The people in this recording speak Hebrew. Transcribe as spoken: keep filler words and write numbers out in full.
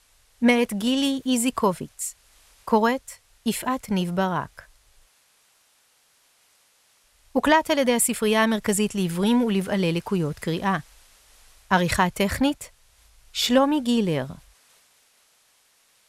מאת גילי איזיקוביץ. קוראת יפעת ניב ברק. הוקלט על ידי הספרייה המרכזית לעיוורים ולבעלי לקויות קריאה. עריכה טכנית שלומי גילר.